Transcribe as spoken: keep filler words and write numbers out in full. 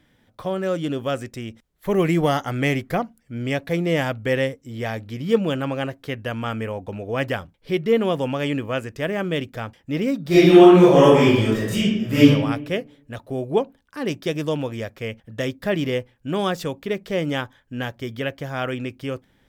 Cornell University bũrũri wa Amerika mĩaka-inĩ ya mbere ya ngiri ĩmwe na magana kenda ma mĩrongo mũgwanja. Hĩndĩ ĩno athomaga University ya Amerika nĩrĩaingĩrirwo nĩ ũhoro wĩgiĩ ũteti thĩinĩ wake, na koguo arĩkia gĩthomo gĩake ndaikarire no acokire Kenya na akĩingĩra kĩharo-inĩ kĩo